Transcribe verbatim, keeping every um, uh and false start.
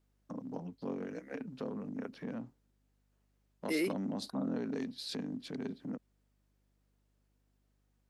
Balıklar öyle mi davranıyordu ya? E, Aslan maslan öyleydi senin söylediğin.